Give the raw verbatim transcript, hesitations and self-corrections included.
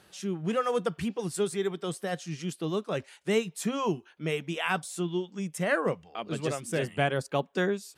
We don't know what the people associated with those statues used to look like. They too may be absolutely terrible. Uh, but is what just, I'm saying. Just better sculptors.